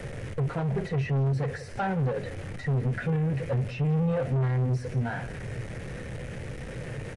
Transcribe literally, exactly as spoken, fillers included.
The competition was expanded to include a junior men's match.